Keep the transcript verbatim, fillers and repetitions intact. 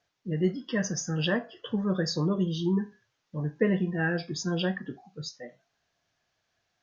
La dédicace à saint Jacques trouverait son origine dans le pèlerinage de Saint-Jacques-de-Compostelle.